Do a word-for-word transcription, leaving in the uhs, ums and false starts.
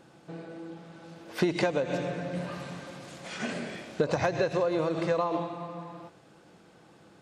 في كبد. نتحدث أيها الكرام